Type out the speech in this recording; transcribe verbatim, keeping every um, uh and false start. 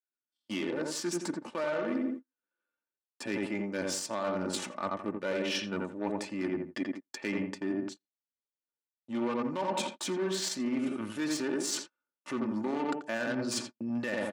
Yes, Sister Clary? Taking their silence for approbation of what he had dictated. You are not to receive visits from Lord Anne's nephew.